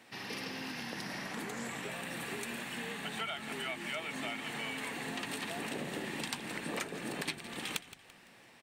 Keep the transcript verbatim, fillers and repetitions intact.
I should actually be off the other side of the boat.